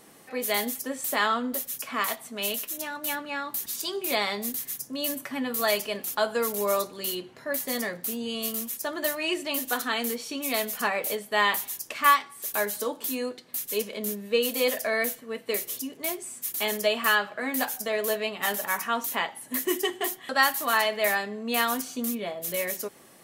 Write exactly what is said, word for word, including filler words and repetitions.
represents the sound cats make. Meow, meow, meow. Xingren means kind of like an otherworldly person or being. Some of the reasonings behind the Xingren part is that cats are so cute, they've invaded Earth with their cuteness, and they have earned their living as our house pets. So that's why they're a Miao Xingren. They're sort